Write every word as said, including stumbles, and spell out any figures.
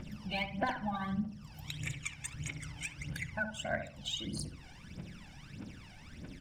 Get that one. Oh, sorry, shoes.